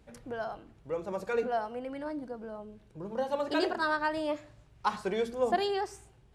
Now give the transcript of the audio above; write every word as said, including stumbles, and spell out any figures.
Belum. Belum sama sekali? Belum, minum-minuman juga belum. Belum pernah sama sekali? Ini pertama kalinya. Ah, serius lu? Serius.